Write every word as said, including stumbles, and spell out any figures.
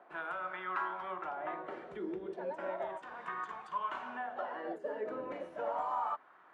เธอไม่รู้เมื่อไรดูทั้งเธอให้เธอคิดถึงทนนะแต่เธอก็ไม่สน